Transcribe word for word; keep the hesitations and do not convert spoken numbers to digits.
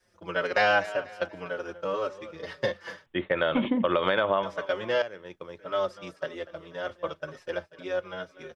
acumular grasa, empecé a acumular de todo, así que dije, no, no, por lo menos vamos a caminar. El médico me dijo, no, sí, salí a caminar, fortalecé las piernas y